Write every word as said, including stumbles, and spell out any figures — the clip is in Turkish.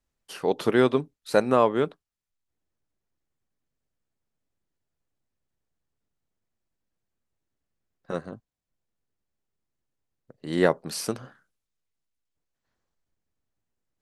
Oturuyordum. Sen ne yapıyorsun? Hı hı. İyi yapmışsın.